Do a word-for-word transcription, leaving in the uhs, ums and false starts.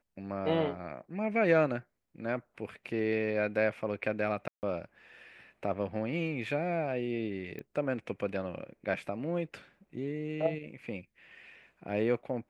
Hum. uma, uma Havaiana, né? Porque a Déia falou que a dela tava, tava ruim já e também não tô podendo gastar muito. E, enfim. Aí eu, com-